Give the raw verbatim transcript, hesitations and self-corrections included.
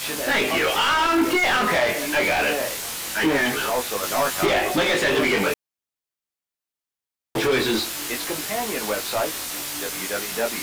Thank you. Um, yeah, okay. I got it. I got it. Also an archive. Yeah, like I said to begin with. Choices. Its companion website, w w w